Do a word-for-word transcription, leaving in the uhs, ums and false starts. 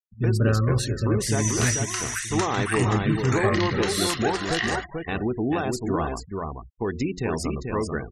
Business Exactly. Thrive will grow your business more quickly and with less drama. For details on the program,